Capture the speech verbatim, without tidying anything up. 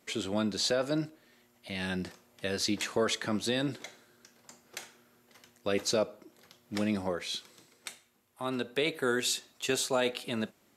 Horses one to seven, and as each horse comes in, lights up winning horse. On the Bakers, just like in the